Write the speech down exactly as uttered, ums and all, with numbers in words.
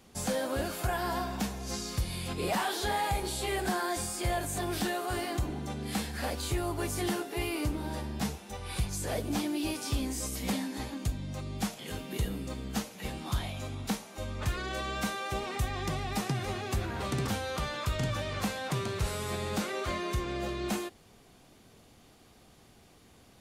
Целых фраз. Я женщина с сердцем живым, хочу быть любима с одним единственным любимой.